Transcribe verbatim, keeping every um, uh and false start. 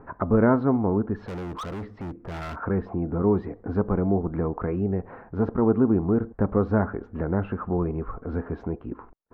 аби разом молитися на Євхаристії та хресній дорозі за перемогу для України, за справедливий мир та про захист для наших воїнів-захисників.